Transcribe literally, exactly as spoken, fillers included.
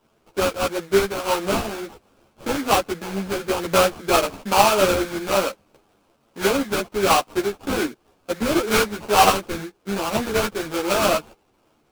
that I've been doing it all night. There's lots of diseases on the back that got a smile other than that. Really, that's the opposite. It's true. If you're an exercise and, you know, one hundred acres or less,